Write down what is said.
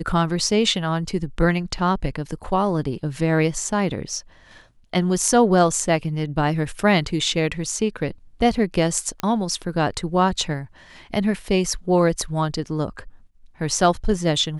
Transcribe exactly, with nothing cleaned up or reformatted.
the conversation onto the burning topic of the quality of various ciders, and was so well seconded by her friend who shared her secret that her guests almost forgot to watch her, and her face wore its wonted look. Her self-possession